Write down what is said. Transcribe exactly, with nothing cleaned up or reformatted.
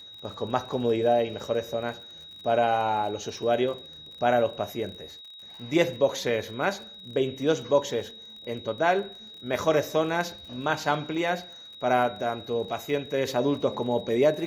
pues con más comodidad y mejores zonas para los usuarios, para los pacientes. diez boxes más, veintidós boxes en total, mejores zonas, más amplias para tanto pacientes adultos como pediátricos.